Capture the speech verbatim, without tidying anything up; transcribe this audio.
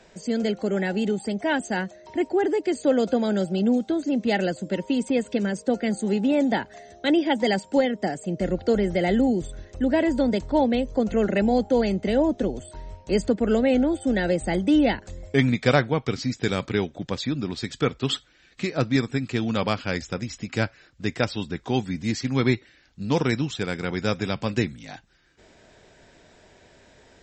del coronavirus en casa, recuerde que solo toma unos minutos limpiar las superficies que más toca en su vivienda, manijas de las puertas, interruptores de la luz, lugares donde come, control remoto, entre otros. Esto por lo menos una vez al día. En Nicaragua persiste la preocupación de los expertos que advierten que una baja estadística de casos de COVID diecinueve no reduce la gravedad de la pandemia.